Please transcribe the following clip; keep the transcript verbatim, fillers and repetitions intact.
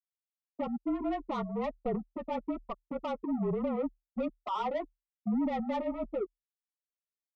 संपूर्ण सामन्यात परीक्षकाचे पक्षपाती निर्णय हे फारच स्थिर आणणारे होते.